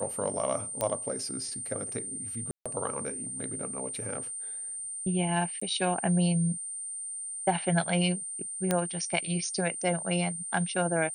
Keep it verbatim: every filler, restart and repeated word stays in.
for a lot of a lot of places. You kind of take if you grow up around it, you maybe don't know what you have. Yeah, for sure. I mean, definitely, we all just get used to it, don't we? And I'm sure there are